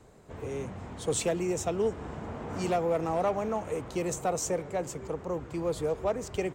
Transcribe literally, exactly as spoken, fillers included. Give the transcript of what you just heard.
eh, social y de salud. Y la gobernadora, bueno, eh, quiere estar cerca del sector productivo de Ciudad Juárez, quiere